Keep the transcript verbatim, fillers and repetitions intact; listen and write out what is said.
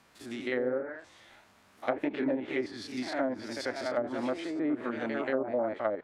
to the air. I think in many cases these kinds of insecticides are much safer than the airborne type.